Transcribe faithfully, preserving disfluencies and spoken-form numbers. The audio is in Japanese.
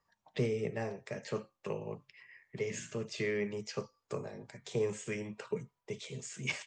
で、なんかちょっと、レスト中にちょっとなんか懸垂んとこ行って懸垂